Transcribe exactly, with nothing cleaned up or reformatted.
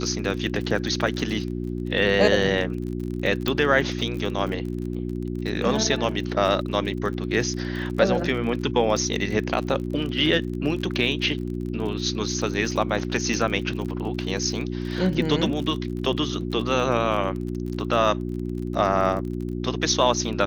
assim, da vida, que é do Spike Lee. É, é Do The Right Thing o nome. Eu não sei o nome, a, nome em português, mas é um filme muito bom, assim. Ele retrata um dia muito quente nos, nos Estados Unidos, lá mais precisamente no Brooklyn, assim. Uhum. E todo mundo, todos, toda, toda a, todo o pessoal, assim, da,